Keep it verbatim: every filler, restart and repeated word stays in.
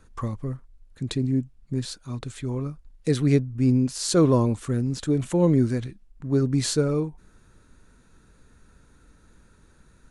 proper, continued Miss Altifiorla, as we had been so long friends, to inform you that it will be so.